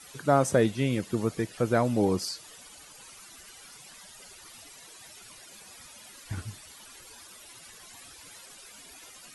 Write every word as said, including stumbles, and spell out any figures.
Tem que dar uma saidinha, porque eu vou ter que fazer almoço.